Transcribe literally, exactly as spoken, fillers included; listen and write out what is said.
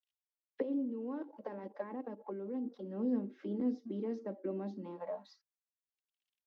Pell nua de la cara de color blanquinós amb fines vires de plomes negres.